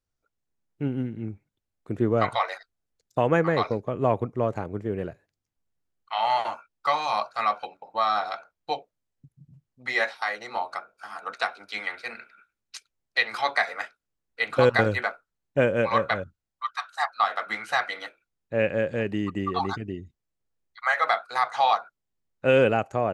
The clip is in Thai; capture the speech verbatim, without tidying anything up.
อืมๆๆคุณฟิลว่าเอาก่อนเลยครับอ๋อไม่ๆผมเอาก่อนเลยก็รอคุณรอถามคุณฟิลเนี่ยแหละอ๋อก็สำหรับผมผมว่าพวกเบียร์ไทยนี่เหมาะกับอาหารรสจัดจริงๆอย่างเช่นเอ็นข้อไก่ไหมเอ็นข้อเออไก่ที่แบบเออปรุงรสแบบๆๆๆรสแซ่บๆหน่อยแบบวิงแซ่บอย่างเงี้ยเออๆๆดีๆอันนี้ก็ดีหรือไม่ก็แบบลาบทอดเออลาบทอด